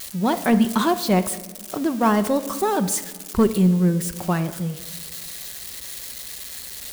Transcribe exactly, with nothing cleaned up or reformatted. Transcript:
What are the objects of the rival clubs? Put in Ruth quietly.